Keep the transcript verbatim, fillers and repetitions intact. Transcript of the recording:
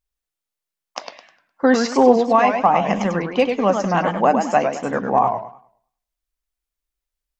Her school's Wi-Fi has a ridiculous amount of websites that are blocked.